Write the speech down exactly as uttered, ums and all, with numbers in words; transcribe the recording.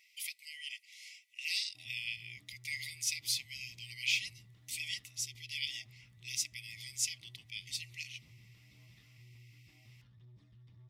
Faites-moi huiler. Là, euh, quand t'as un grain de sable se met dans la machine, très vite, ça peut dérailler. Là, c'est pas un grain de sable dont on parle, c'est une plage.